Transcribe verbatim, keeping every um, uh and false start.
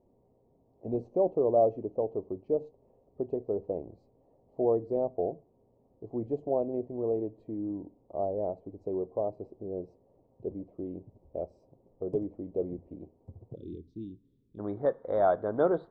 And this filter allows you to filter for just particular things. For example, if we just want anything related to I S, we could say web process is W three S or W three W P dot E X E, and we hit add. Now notice